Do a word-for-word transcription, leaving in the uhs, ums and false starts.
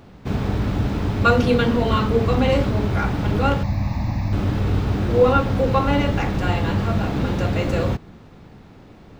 บางทีมันโทรมากูก็ไม่ได้โทรกลับมันก็กูว่ากูก็ไม่ได้แปลกใจนะถ้าแบบมันจะไปเจอ